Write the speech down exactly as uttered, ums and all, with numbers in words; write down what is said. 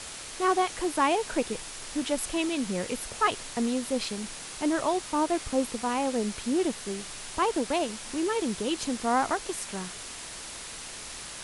Now that Keziah Cricket, who just came in here, is quite a musician, and her old father plays the violin beautifully. By the way, we might engage him for our orchestra.